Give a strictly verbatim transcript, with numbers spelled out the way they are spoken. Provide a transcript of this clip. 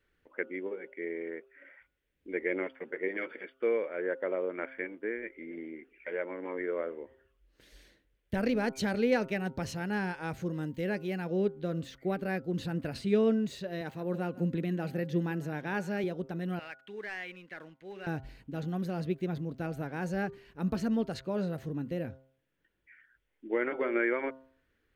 objetivo de que de que nuestro pequeño gesto haya calado en la gente y hayamos movido algo. T'ha arribat, Charlie, el que ha anat passant a, a Formentera? Aquí hi ha hagut doncs, quatre concentracions eh, a favor del compliment dels drets humans a Gaza, hi ha hagut també una lectura ininterrompuda dels noms de les víctimes mortals de Gaza. Han passat moltes coses a Formentera. Bueno, cuando íbamos